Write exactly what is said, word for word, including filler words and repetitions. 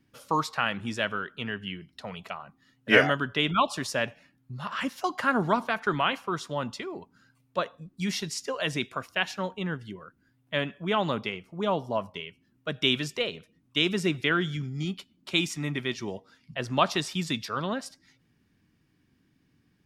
the first time he's ever interviewed Tony Khan. And yeah. I remember Dave Meltzer said, I felt kind of rough after my first one too, but you should still, as a professional interviewer, and we all know Dave, we all love Dave, but Dave is Dave. Dave is a very unique case and individual. As much as he's a journalist,